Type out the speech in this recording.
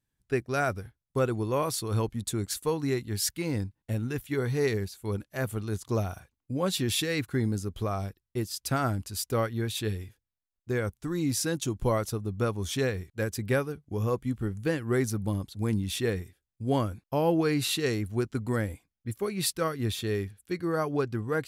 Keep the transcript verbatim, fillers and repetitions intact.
thick lather, but it will also help you to exfoliate your skin and lift your hairs for an effortless glide. Once your shave cream is applied, it's time to start your shave. There are three essential parts of the bevel shave that together will help you prevent razor bumps when you shave. One, always shave with the grain. Before you start your shave, figure out what direction